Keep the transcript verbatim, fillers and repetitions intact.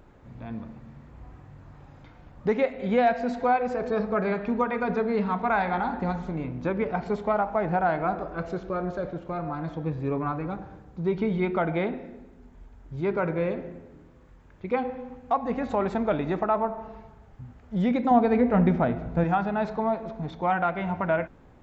Ten by, देखिए ये x square इस एक्स स्क्वायर कटेगा, क्यों कटेगा, जब ये यहाँ पर आएगा ना, ध्यान से सुनिए, जब ये एक्स स्क्वायर आपका इधर आएगा तो एक्स स्क्वायर में से एक्स स्क्वायर माइनस होकर जीरो बना देगा। तो देखिए ये कट गए, ये कट गए, ठीक है। अब देखिए सॉल्यूशन कर लीजिए फटाफट, ये कितना हो गया देखिए ट्वेंटी फाइव। तो ध्यान से ना इसको मैं स्क्वायर हटा के यहाँ पर डायरेक्ट